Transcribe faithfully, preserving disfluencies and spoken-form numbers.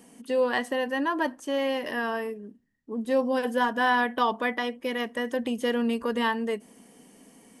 जो ऐसे रहते हैं ना बच्चे, अ, जो बहुत ज्यादा टॉपर टाइप के रहते हैं तो टीचर उन्हीं को ध्यान देते